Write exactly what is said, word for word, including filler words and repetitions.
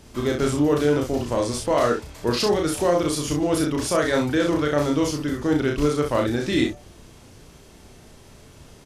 Duke pezuar deri në fund të fazës parë, por shokët e skuadrës së sulmuesit tursak janë mbledhur dhe kanë vendosur të kërkojnë drejtuesve faljen e tij.